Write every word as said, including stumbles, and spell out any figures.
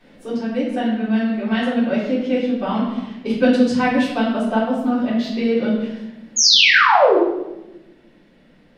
so unterwegs sein. Wir wollen gemeinsam mit euch hier Kirche bauen. Ich bin total gespannt, was daraus noch entsteht. Und